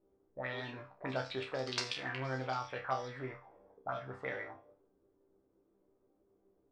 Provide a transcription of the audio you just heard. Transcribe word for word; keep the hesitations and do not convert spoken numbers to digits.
and conduct your studies and learn about the ecology of this area.